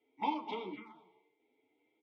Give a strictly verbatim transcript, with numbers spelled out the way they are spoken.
Morton!